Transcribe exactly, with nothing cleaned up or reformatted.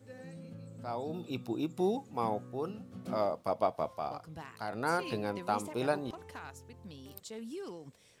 kaum ibu-ibu maupun uh, bapak-bapak, karena dengan tampilan